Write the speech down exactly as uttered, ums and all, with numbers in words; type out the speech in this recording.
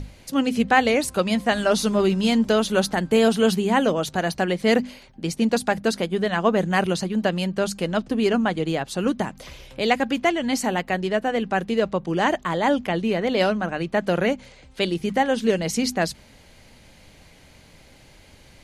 municipales comienzan los movimientos, los tanteos, los diálogos para establecer distintos pactos que ayuden a gobernar los ayuntamientos que no obtuvieron mayoría absoluta. En la capital leonesa, la candidata del Partido Popular a la alcaldía de León, Margarita Torre, felicita a los leonesistas